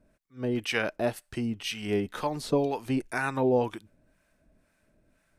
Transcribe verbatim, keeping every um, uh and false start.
major F P G A console, the Analog